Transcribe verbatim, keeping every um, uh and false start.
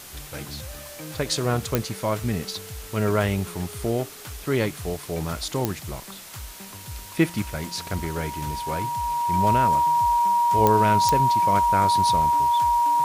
Takes around twenty-five minutes when arraying from four three eighty-four format storage blocks. fifty plates can be arrayed in this way in one hour, or around seventy-five thousand samples.